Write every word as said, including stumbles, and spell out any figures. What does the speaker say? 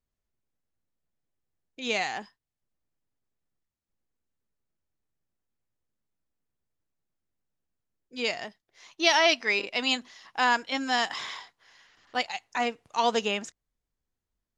Yeah. Yeah. Yeah, I agree. I mean, um, in the like I, I all the games